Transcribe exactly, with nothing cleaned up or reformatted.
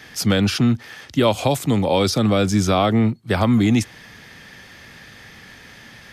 Menschen, die auch Hoffnung äußern, weil sie sagen, wir haben wenig